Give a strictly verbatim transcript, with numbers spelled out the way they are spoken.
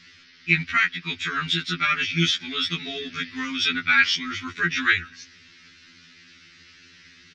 In practical terms, it's about as useful as the mold that grows in a bachelor's refrigerator.